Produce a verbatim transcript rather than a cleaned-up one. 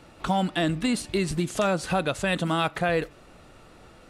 com, and this is the Fuzzhugger Phantom Arcade.